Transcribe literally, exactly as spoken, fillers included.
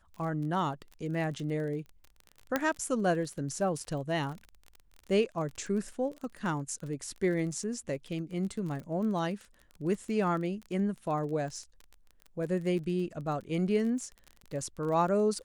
are not imaginary. Perhaps the letters themselves tell that. They are truthful accounts of experiences that came into my own life with the Army in the far West. Whether they be about Indians, desperados,